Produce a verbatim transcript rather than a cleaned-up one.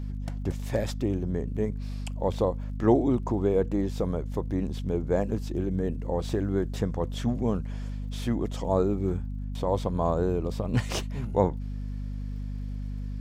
det faste element, ikke? Og så blodet kunne være det, som er forbindes med vandets element, og selve temperaturen, syvogtredive, så og så meget, eller sådan, ikke? Mm. Hvor